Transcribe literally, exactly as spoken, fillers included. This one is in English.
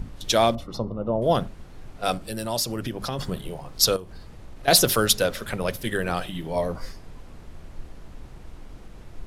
jobs for something I don't want? Um, and then also, what do people compliment you on? So that's the first step for kind of like figuring out who you are.